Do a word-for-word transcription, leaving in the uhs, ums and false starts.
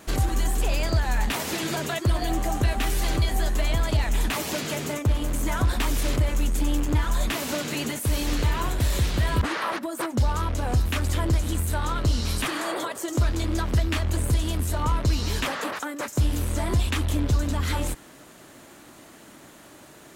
To this Taylor, every love I've known in comparison is a failure. I forget their names now, I'm so very tame now. Never be the same now. Now I was a robber, first time that he saw me, stealing hearts and running off and never saying sorry. But if I'm a thief, then he can join the heist.